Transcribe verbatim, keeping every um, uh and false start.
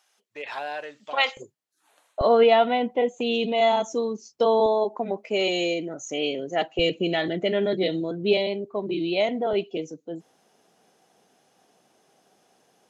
deja dar el paso. Pues obviamente sí me da susto, como que, no sé, o sea, que finalmente no nos llevemos bien conviviendo y que eso pues